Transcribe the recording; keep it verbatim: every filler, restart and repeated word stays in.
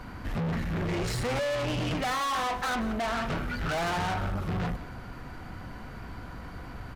They say that I'm not proud.